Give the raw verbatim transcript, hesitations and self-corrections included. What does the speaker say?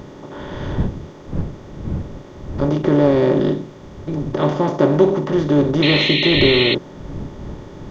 Tandis que les, en France, tu as beaucoup plus de diversité de